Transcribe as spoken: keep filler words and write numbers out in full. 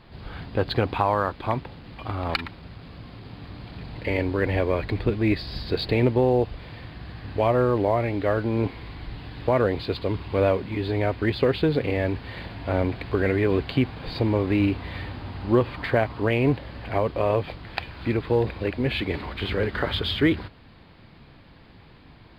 that's going to power our pump, um, and we're going to have a completely sustainable water, lawn and garden watering system without using up resources, and um, we're going to be able to keep some of the roof trapped rain out of beautiful Lake Michigan, which is right across the street.